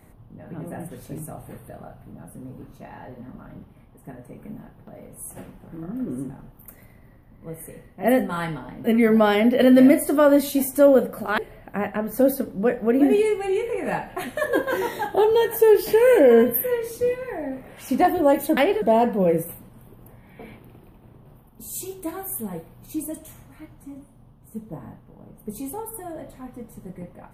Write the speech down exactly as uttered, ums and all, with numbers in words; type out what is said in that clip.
you know, because oh, that's what she saw through Philip, you know, so maybe Chad in her mind is kind of taking that place for her. Mm. So let's see. That's and in my mind. In your mind, and in the yeah. midst of all this, she's still with Clyde. I, I'm so, so what, what do you, what do you, what do you think of that? I'm not so sure. I'm not so sure. She definitely likes her bad boys. She does like, she's attracted to bad boys, but she's also attracted to the good guy.